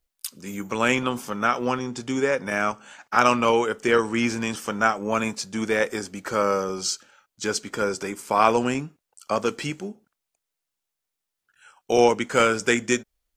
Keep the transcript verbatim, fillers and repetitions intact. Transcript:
Do you blame them for not wanting to do that? Now, I don't know if their reasonings for not wanting to do that is because just because they following other people, or because they did